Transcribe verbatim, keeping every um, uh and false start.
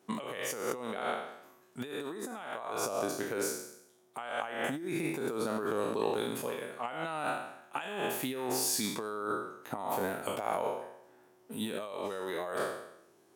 Okay, so going back, the, the reason I brought this up is because I, I really think that those numbers are a little bit inflated. I'm not, I don't feel super confident about you know, where we are